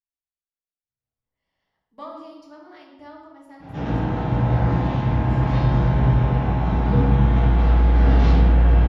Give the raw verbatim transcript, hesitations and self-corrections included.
Bom, gente, vamos lá então, começar a